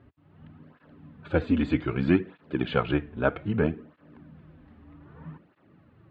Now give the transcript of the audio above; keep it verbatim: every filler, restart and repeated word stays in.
Facile et sécurisé, téléchargez l'app eBay.